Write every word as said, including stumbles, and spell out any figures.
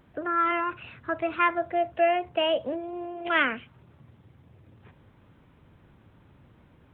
Laura, hope you have a good birthday. Mwah.